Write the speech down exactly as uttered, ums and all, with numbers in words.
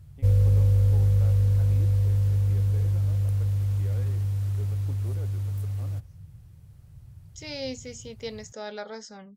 Y en Colombia, en Bogotá, en Cali, pues se pierde eso, ¿no? La perspectiva de, de otras culturas, de otras personas. Sí, sí, sí, tienes toda la razón.